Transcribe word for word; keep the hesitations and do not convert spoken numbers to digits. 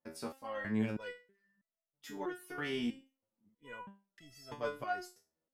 so far, and you had like two or three, you know, pieces of advice